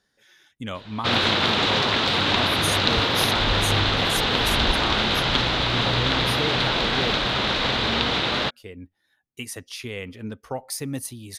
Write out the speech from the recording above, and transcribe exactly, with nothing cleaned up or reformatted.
you know, managing people in the office space, side space sometimes. You know, when you take that away, working, it's a change, and the proximity is